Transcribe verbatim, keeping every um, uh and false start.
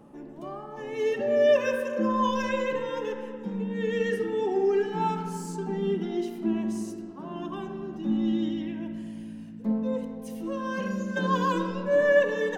Mit Verlangen